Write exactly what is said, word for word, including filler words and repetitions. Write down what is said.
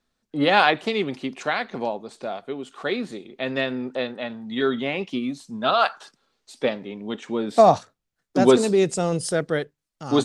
Yeah, I can't even keep track of all the stuff. It was crazy. And then and and your Yankees not spending, which was oh, that's was, going to be its own separate uh, was